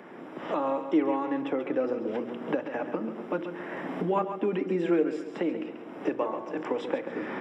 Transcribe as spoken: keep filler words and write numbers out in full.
uh, Iran and Turkey doesn't want that happen, but what do the Israelis think about a prospective